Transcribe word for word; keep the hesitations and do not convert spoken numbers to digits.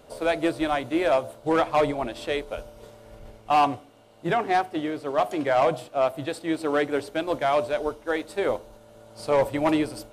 So that gives you an idea of where, how you want to shape it. Um, you don't have to use a roughing gouge. Uh, if you just use a regular spindle gouge, that worked great too. So if you want to use